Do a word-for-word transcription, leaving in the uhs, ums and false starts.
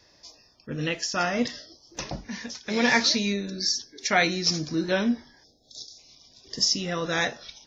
For the next side, I'm going to actually use try using glue gun to see how that